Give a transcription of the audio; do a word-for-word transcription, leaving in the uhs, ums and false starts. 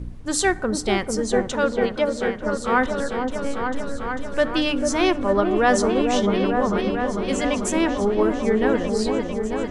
The circumstances are totally different from Arthur's, but the example of resolution in a woman is an example worth your notice.